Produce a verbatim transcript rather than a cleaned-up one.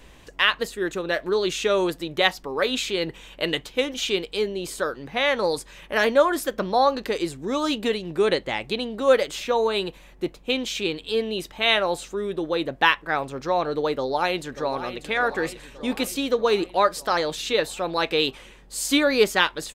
atmosphere to him that really shows the desperation and the tension in these certain panels, and I noticed that the mangaka is really getting good at that, getting good at showing the tension in these panels through the way the backgrounds are drawn, or the way the lines are drawn on the characters. You can see the way the art style shifts from like a serious atmosphere